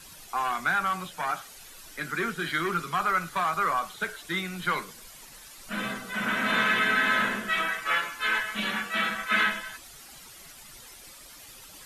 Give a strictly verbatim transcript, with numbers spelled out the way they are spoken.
Our man on the spot introduces you to the mother and father of sixteen children.